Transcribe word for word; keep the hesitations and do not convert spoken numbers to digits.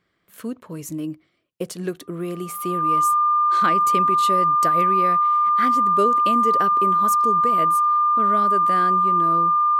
Food poisoning. It looked really serious. High temperature, diarrhea, and they both ended up in hospital beds rather than, you know,